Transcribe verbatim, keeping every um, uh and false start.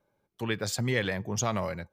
tuli tässä mieleen, kun sanoin, että